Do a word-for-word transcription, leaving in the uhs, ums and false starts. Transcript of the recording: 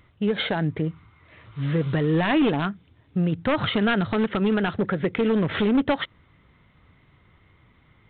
ישנתי, ובלילה, מתוך שינה, נכון, לפעמים אנחנו כזה כאילו נופלים מתוך